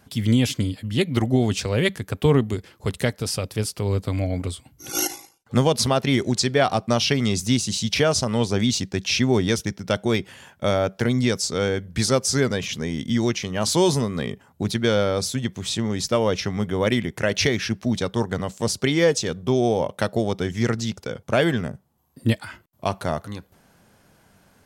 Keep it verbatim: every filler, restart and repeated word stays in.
внешний объект другого человека, который бы хоть как-то соответствовал этому образу. Ну вот смотри, у тебя отношение здесь и сейчас, оно зависит от чего? Если ты такой э, трындец э, безоценочный и очень осознанный, у тебя, судя по всему, из того, о чем мы говорили, кратчайший путь от органов восприятия до какого-то вердикта, правильно? Нет. А как? Нет.